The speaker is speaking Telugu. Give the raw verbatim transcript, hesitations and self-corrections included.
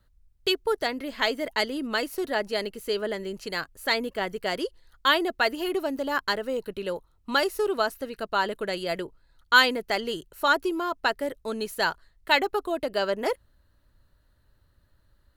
టిప్పు తండ్రి హైదర్ అలీ మైసూర్ రాజ్యానికి సేవలందించిన సైనిక అధికారి, ఆయన పదిహేడు వందల అరవై ఒకటిలో మైసూరు వాస్తవిక పాలకుడయ్యాడు, ఆయన తల్లి ఫాతిమా ఫఖర్ ఉన్ నిసా కడప కోట గవర్నర్.